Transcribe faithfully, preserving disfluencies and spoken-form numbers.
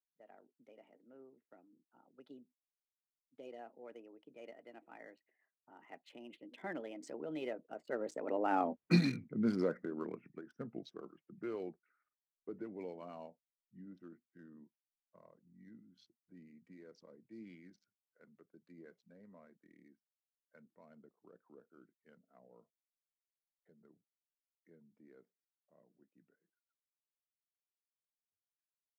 that our data has moved from uh, Wikidata, or the Wikidata identifiers uh, have changed internally. And so we'll need a, a service that would allow. And this is actually a relatively simple service to build, but that will allow users to uh, use the D S I Ds, and but the D S name I Ds, and find the correct record in our in the in D S uh, Wikibase.